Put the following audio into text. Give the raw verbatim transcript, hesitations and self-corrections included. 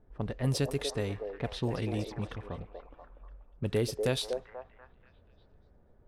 van de N Z X T Capsule Elite microfoon. Met deze test